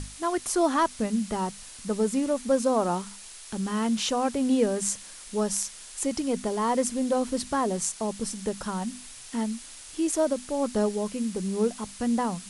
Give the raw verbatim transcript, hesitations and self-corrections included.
Now it so happened that the Wazir of Basora, a man short in years, was sitting at the lattice window of his palace opposite the Khan, and he saw the porter walking the mule up and down.